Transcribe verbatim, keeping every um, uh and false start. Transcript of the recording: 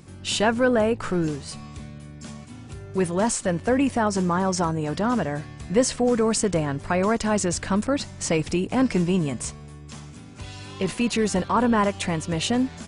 Chevrolet Cruze. With less than thirty thousand miles on the odometer, this four-door sedan prioritizes comfort, safety, and convenience. It features an automatic transmission,